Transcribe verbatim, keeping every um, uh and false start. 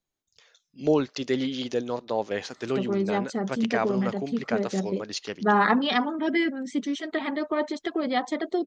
Molti degli del nord-ovest dello তো করে যে Yunnan আচ্ছা চিন্তা praticavano করুন una এটা ঠিক হয়ে complicata যাবে। forma di বা schiavitù. আমি এমনভাবে উম সিচুয়েশনটা হ্যান্ডেল করার চেষ্টা করি যে আচ্ছা এটা তো